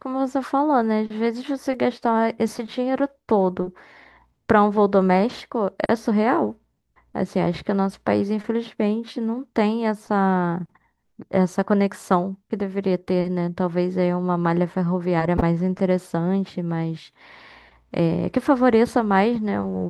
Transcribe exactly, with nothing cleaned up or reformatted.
Como você falou, né? Às vezes você gastar esse dinheiro todo para um voo doméstico é surreal. Assim, acho que o nosso país, infelizmente, não tem essa, essa conexão que deveria ter, né? Talvez aí uma malha ferroviária mais interessante, mais, é, que favoreça mais, né, o